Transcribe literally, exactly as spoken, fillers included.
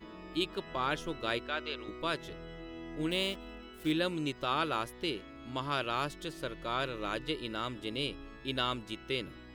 इक पार्श्व गायिका दे रूपा च, उ'नें फिल्म निताल आस्तै महाराश्ट्र सरकार राज्य इनाम जनेह् इनाम जित्ते न।